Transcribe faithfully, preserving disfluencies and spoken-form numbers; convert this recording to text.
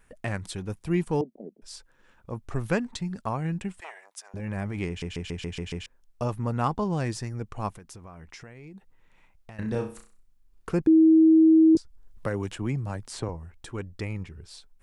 answer the threefold purpose of preventing our interference in their navigation, of monopolizing the profits of our trade, and of clipping by which we might soar to a dangerous